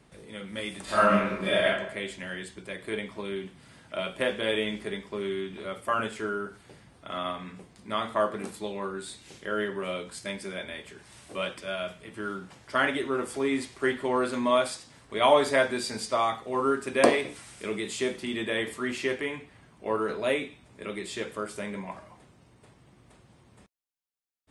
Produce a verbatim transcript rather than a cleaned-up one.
you know, may determine the application areas, but that could include uh, pet bedding, could include uh, furniture, um, non-carpeted floors, area rugs, things of that nature. But uh, if you're trying to get rid of fleas, Precor is a must. We always have this in stock. Order it today. It'll get shipped to you today, free shipping. Order it late. It'll get shipped first thing tomorrow.